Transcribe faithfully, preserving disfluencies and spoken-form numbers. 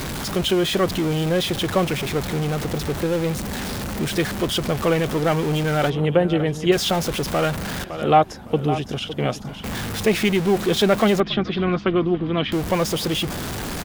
skończyły środki unijne, czy kończą się środki unijne na tę perspektywę, więc już tych potrzeb nam kolejne programy unijne na razie nie będzie, więc jest szansa przez parę lat oddłużyć troszeczkę miasta. W tej chwili dług, jeszcze na koniec dwa tysiące siedemnastego dług wynosił ponad sto czterdzieści